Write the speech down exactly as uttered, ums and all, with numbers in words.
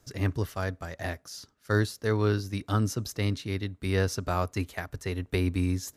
was amplified by X. First, there was the unsubstantiated B S about decapitated babies,